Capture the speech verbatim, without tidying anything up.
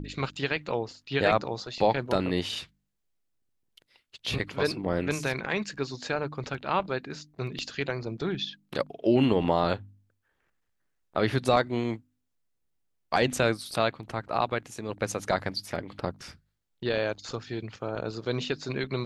Ich mach direkt aus. Direkt Ja, aus, weil ich keinen Bock Bock dann hab. nicht. Ich check, Und was du wenn, wenn meinst. dein einziger sozialer Kontakt Arbeit ist, dann ich dreh langsam durch. Ja, unnormal. Aber ich würde sagen, einziger sozialer Kontakt, Arbeit ist immer noch besser als gar kein sozialen Kontakt. Ja, ja, das auf jeden Fall. Also wenn ich jetzt in irgendeinem